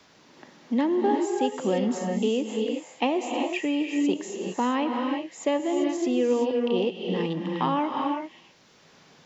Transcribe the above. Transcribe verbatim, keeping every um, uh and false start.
Number sequence is S three six five seven zero eight nine R.